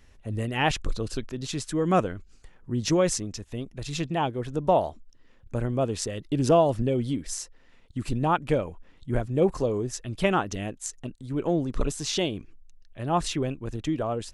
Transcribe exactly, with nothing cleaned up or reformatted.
And then Ashbuttel took the dishes to her mother, rejoicing to think that she should now go to the ball. But her mother said, "It is all of no use. You cannot go. You have no clothes and cannot dance, and you would only put us to shame." And off she went with her two daughters